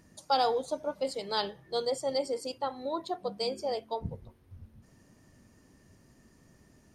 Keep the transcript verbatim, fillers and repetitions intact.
Para uso profesional, donde se necesita mucha potencia de cómputo.